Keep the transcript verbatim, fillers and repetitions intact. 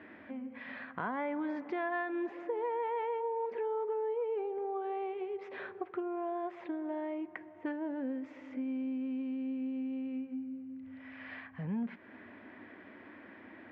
I was dancing through green waves of grass like the sea, and